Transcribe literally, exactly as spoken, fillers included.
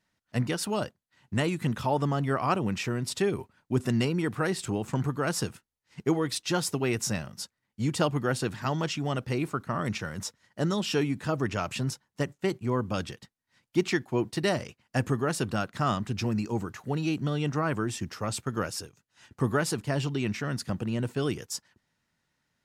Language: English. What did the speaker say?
And guess what? Now you can call them on your auto insurance too with the Name Your Price tool from Progressive. It works just the way it sounds. You tell Progressive how much you want to pay for car insurance, and they'll show you coverage options that fit your budget. Get your quote today at Progressive dot com to join the over twenty-eight million drivers who trust Progressive. Progressive Casualty Insurance Company and Affiliates.